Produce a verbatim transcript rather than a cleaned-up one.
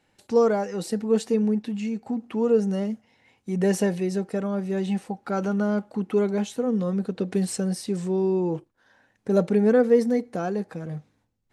explorar. Eu sempre gostei muito de culturas, né? E dessa vez eu quero uma viagem focada na cultura gastronômica. Eu tô pensando se vou pela primeira vez na Itália, cara.